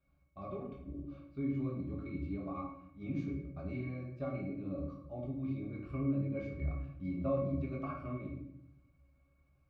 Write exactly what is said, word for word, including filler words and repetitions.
啊，都是土，所以说你就可以直接挖引水，把那些家里那个凹凸不平的坑的那个水啊，引到你这个大坑里。